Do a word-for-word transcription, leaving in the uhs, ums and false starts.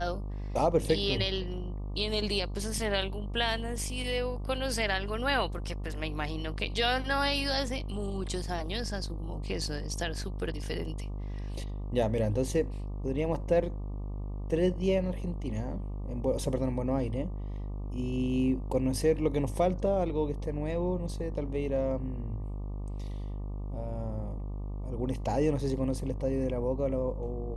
Ah, y en perfecto. el, y en el día pues hacer algún plan así de conocer algo nuevo, porque pues me imagino que yo no he ido hace muchos años, asumo que eso debe estar súper diferente. Ya, mira, entonces podríamos estar tres días en Argentina, en, Bu- o sea, perdón, en Buenos Aires, y conocer lo que nos falta, algo que esté nuevo, no sé, tal vez ir a, mm, a algún estadio, no sé si conoce el estadio de La Boca o, la- o